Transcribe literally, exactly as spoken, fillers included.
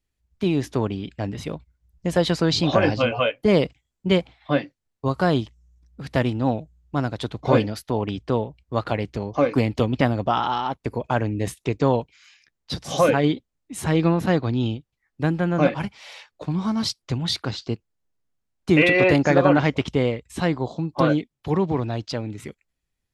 っていうストーリーなんですよ。で、最初そういうシーンかはい、ら始まっはい、はい。て、で、はい、若い二人の、まあなんかちょっとはい、恋のストーリーと別れとはい、復縁とみたいなのがバーってこうあるんですけど、ちょっとはい、最、最後の最後に、だんだんだんだん、あはい。れこの話ってもしかしてっていうちょっとえー、展開がだんだん入っつながるんですか？てきて、最後本当はい。にボロボロ泣いちゃうんですよ。